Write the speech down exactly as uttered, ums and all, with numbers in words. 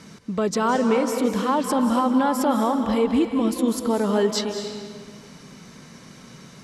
बाजार में सुधार संभावना सँ हम भयभीत महसूस कऽ रहल छी।